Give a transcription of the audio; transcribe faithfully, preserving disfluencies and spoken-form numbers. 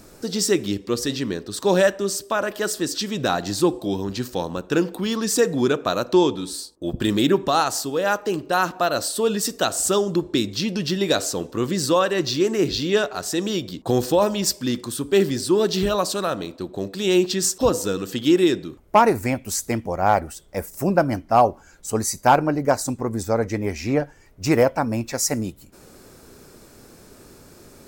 de seguir procedimentos corretos para que as festividades ocorram de forma tranquila e segura para todos. O primeiro passo é atentar para a solicitação do pedido de ligação provisória de energia à CEMIG, conforme explica o supervisor de relacionamento com clientes, Rosano Figueiredo. Para eventos temporários, é fundamental solicitar uma ligação provisória de energia diretamente à CEMIG.